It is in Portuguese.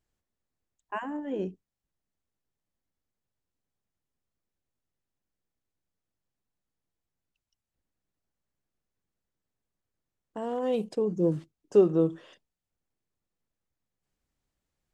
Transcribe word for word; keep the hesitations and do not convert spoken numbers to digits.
Ai, ai, tudo, tudo.